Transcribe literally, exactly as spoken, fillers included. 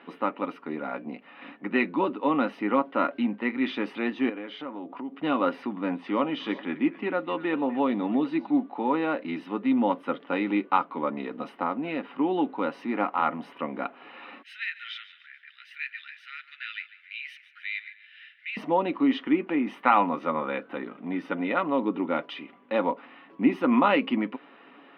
u staklarskoj radnji. Gde god ona sirota integriše, sređuje, rešava, ukrupnjava, subvencioniše, kreditira, dobijemo vojnu muziku koja izvodi Mozarta ili, ako vam je jednostavnije, frulu koja svira Armstronga. Sve je država uredila, sredila je zakone, ali nismo krivi. Mi smo oni koji škripe i stalno zanovetaju. Nisam ni ja mnogo drugačiji. Evo, nisam majki mi...